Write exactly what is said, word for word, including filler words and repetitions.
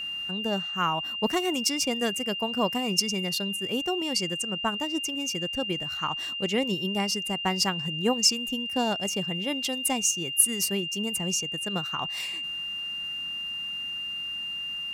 常的好，我看看你之前的这个功课，我看看你之前的生字，诶，都没有写得这么棒，但是今天写得特别的好。我觉得你应该是在班上很用心听课，而且很认真在写字，所以今天才会写得这么好。